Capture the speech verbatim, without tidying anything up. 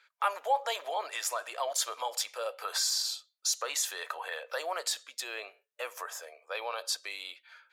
And what they want is like the ultimate multi-purpose space vehicle here. They want it to be doing everything. They want it to be